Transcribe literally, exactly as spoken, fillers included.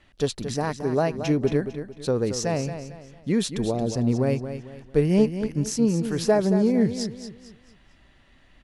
Just exactly like Jupiter, so they say. Used to was, anyway, but it ain't been seen for seven years.